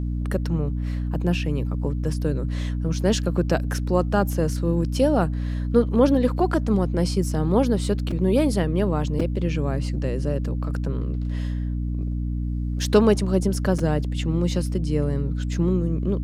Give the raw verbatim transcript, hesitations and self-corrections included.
к этому отношения какого-то достойного. Потому что, знаешь, какая-то эксплуатация своего тела, ну, можно легко к этому относиться, а можно все-таки, ну, я не знаю, мне важно, я переживаю всегда из-за этого, как там, что мы этим хотим сказать, почему мы сейчас это делаем, почему мы, ну,